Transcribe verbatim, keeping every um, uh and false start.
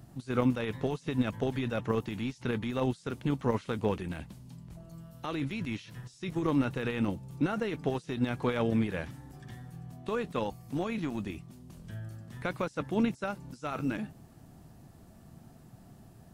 obzirom da je posljednja pobjeda protiv Istre bila u srpnju prošle godine. Ali vidiš, sigurom na terenu, nada je posljednja koja umire. To je to, moji ljudi. Kakva sapunica, zar ne?